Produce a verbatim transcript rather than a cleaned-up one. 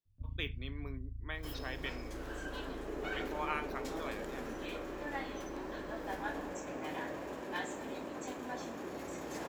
ติดนี่มึงแม่งใช้เป็นเป็นข้ออ้างครั้งเท่าไหร่เนี่ย